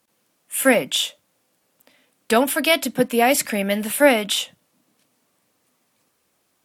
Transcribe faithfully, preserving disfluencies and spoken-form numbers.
Fridge. Don't forget to put the ice cream in the fridge.